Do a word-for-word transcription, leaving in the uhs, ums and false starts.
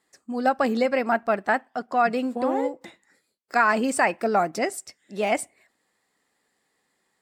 मुलं पहिले प्रेमात पडतात अकॉर्डिंग टू What? काही सायकोलॉजिस्ट. येस,